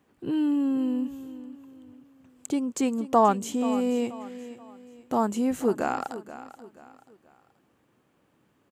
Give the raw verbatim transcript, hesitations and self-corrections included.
อืมจริงๆตอนที่ตอนที่ฝึกอะ